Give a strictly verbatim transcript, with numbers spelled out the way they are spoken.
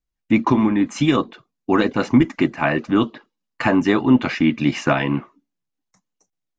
Wie kommuniziert oder etwas mitgeteilt wird, kann sehr unterschiedlich sein.